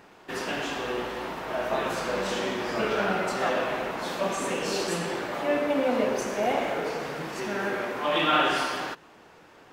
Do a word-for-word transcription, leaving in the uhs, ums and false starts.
Potentially, uh, find space to put it on the top. You open your lips a bit. So.